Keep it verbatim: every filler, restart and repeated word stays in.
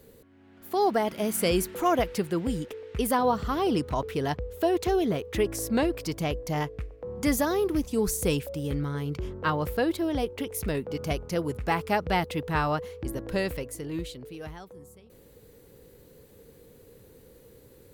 Forbad S A's product of the week is our highly popular photoelectric smoke detector. Designed with your safety in mind, our photoelectric smoke detector with backup battery power is the perfect solution for your health and safety.